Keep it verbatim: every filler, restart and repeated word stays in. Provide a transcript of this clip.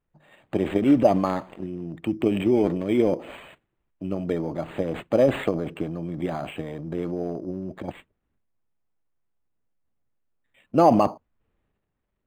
preferita, ma mh, tutto il giorno. Io non bevo caffè espresso perché non mi piace, bevo un caffè. No, ma